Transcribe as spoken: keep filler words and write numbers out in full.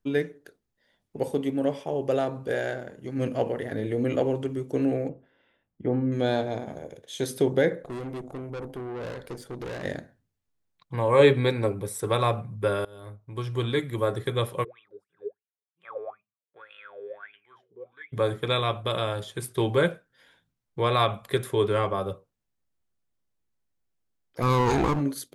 ليج، وباخد يوم راحة وبلعب آه، يومين أبر. يعني اليومين الأبر دول بيكونوا يوم آه، شيست وباك، ويوم بيكون برضو آه، كتف ودراع يعني. انا قريب منك بس بلعب آه، بوش بول ليج وبعد كده في ارنولد سبليت. بوش بول ليج بعد كده العب بقى شيست وباك والعب كتف ودراع بعدها. اه، الأرنولد